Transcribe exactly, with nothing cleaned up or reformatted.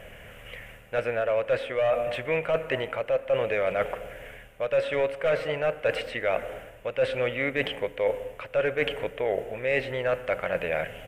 なぜなら私は自分勝手に語ったのではなく、私をお使わしになった父が私の言うべきこと、語るべきことをお命じになったからである。